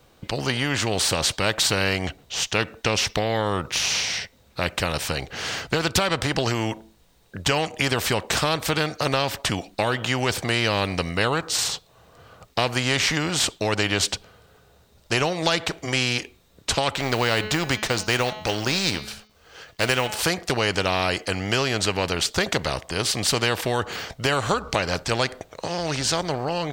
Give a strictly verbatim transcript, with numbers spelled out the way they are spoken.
People, the usual suspects, saying, stick to sports, that kind of thing. They're the type of people who don't either feel confident enough to argue with me on the merits of the issues, or they just, they don't like me talking the way I do because they don't believe and they don't think the way that I and millions of others think about this, and so therefore they're hurt by that. They're like, oh, he's on the wrong